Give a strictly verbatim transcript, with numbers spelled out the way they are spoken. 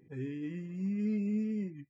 เอ้ย